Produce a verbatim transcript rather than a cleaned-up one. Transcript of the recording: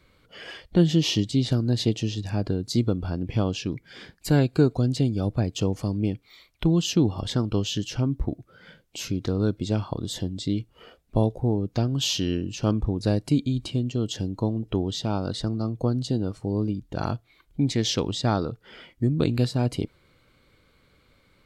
但是实际上那些就是他的基本盘的票数，在各关键摇摆州方面，多数好像都是川普取得了比较好的成绩，包括当时川普在第一天就成功夺下了相当关键的佛罗里达，并且守下了原本应该是他铁